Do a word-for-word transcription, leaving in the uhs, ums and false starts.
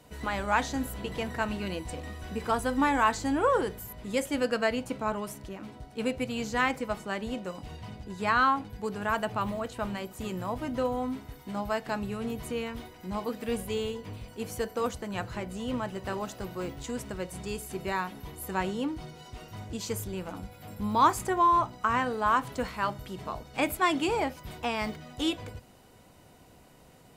My Russian-speaking community because of my Russian roots. Если вы говорите по-русски и вы переезжаете во Флориду, я буду рада помочь вам найти новый дом, новое комьюнити, новых друзей и все то, что необходимо для того, чтобы чувствовать здесь себя своим и счастливым. Most of all, I love to help people. It's my gift, and it